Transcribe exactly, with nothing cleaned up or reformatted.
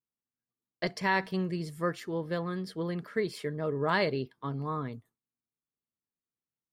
Attacking these virtual villains will increase your notoriety online.